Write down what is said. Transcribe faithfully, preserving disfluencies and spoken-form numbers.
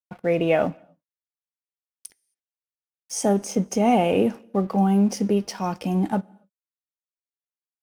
Radio. So, today we're going to be talking about